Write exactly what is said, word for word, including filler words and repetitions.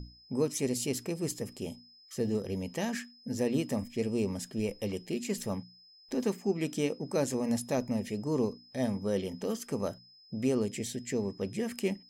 Год Всероссийской выставки в саду Эрмитаж, залитом впервые в Москве электричеством, кто-то в публике, указывая на статную фигуру М В Лентовского в белой чесучевой поддевке,